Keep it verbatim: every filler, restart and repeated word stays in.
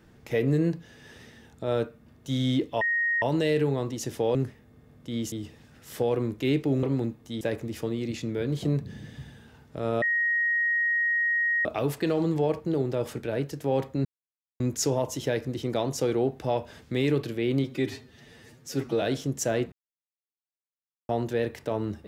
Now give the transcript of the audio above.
kennen. Die Annäherung an diese Form, die Formgebung und die ist eigentlich von irischen Mönchen äh, aufgenommen worden und auch verbreitet worden. Und so hat sich eigentlich in ganz Europa mehr oder weniger zur gleichen Zeit Handwerk dann